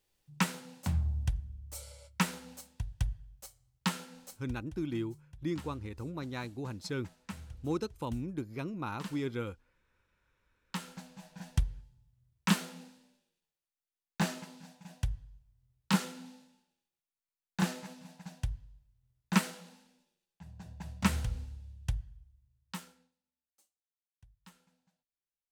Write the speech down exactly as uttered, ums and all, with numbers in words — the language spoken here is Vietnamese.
Hình ảnh tư liệu liên quan hệ thống Mai Nhai Ngũ Hành Sơn. Mỗi tác phẩm được gắn mã quy rờ.